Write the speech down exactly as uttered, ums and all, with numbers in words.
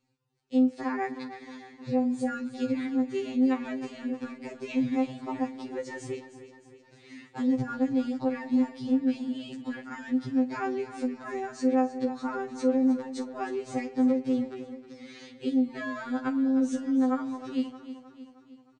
In fact, Ramzan की रहमतें, नियामतें, बरकतें हैं कुरान की वजह से। अल्लाह ताला ने कुरान हकीम में ही कुरान के मुतालिक फरमाया, सूरह दुखान सूरह नंबर चौवालीस आयत नंबर तीन, इन्ना अंज़लनाहु फी